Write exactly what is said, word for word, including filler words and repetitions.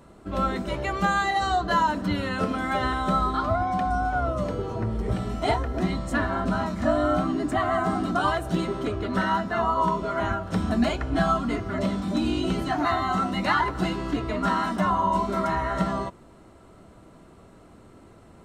For kicking my old dog Jim around. Oh. Every time I come to town, the boys keep kicking my dog around. It make no difference if he's a hound, they gotta quit kicking my dog around.